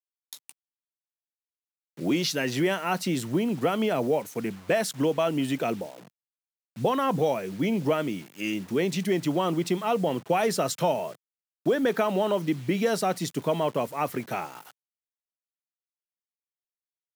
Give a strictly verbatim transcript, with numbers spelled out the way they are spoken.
Which Nigerian artist win Grammy Award for the Best Global Music Album? Burna Boy win Grammy in twenty twenty-one with him album Twice as Tall, wey make am one of the biggest artists to come out of Africa.